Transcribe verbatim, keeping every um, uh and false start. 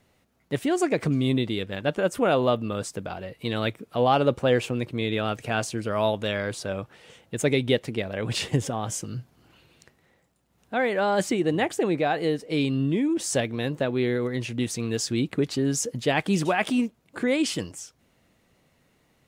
it feels like a community event. That, that's what I love most about it. You know, like a lot of the players from the community, a lot of the casters are all there. So it's like a get together, which is awesome. All right, uh, let's see. The next thing we got is a new segment that we're, we're introducing this week, which is Jackie's Wacky Creations.